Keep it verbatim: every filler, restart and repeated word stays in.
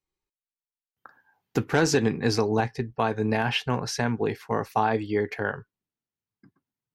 The President is elected by the National Assembly for a five-year term.